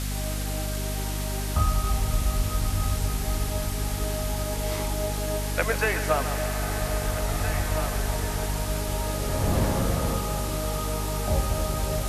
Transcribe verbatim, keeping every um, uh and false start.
Let me tell you something.